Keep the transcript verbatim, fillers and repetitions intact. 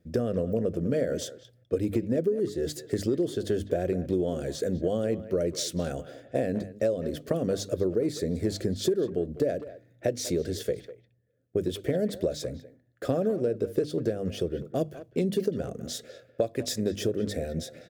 done on one of the mares, but he could never resist his little sister's batting blue eyes and wide, bright smile, and Elleny's promise of erasing his considerable debt had sealed his fate. With his parents' blessing, Connor led the Thistledown children up into the mountains, buckets in the children's hands,